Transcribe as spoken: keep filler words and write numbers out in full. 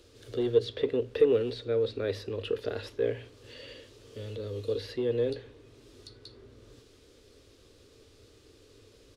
I believe it's Penguin, so that was nice and ultra fast there. And uh, we go to C N N.